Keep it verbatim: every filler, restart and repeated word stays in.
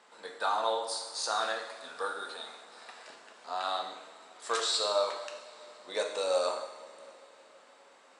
McDonald's, Sonic, and Burger King. Um, first, uh, we got the